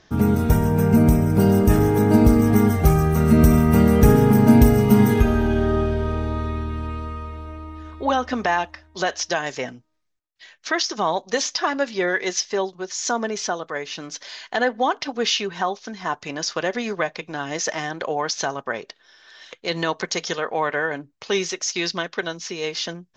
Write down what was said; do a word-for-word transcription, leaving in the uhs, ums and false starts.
Welcome back. Let's dive in. First of all, this time of year is filled with so many celebrations, and I want to wish you health and happiness, whatever you recognize and or celebrate. In no particular order, and please excuse my pronunciation,